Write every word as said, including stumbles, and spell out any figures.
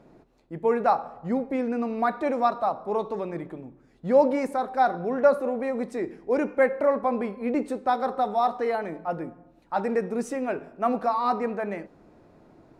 ഇപ്പോഴിതാ യു പിയിൽ നിന്നും മറ്റൊരു വാർത്ത പുറത്തു വന്നിരിക്കുന്നു. യോഗി സർക്കാർ ബുൾഡോസർ ഉപയോഗിച്ച് ഒരു പെട്രോൾ പമ്പ് ഇടിച്ചു തകർത്ത വാർത്തയാണ് അത്. അതിന്റെ ദൃശ്യങ്ങൾ നമുക്ക് ആദ്യം തന്നെ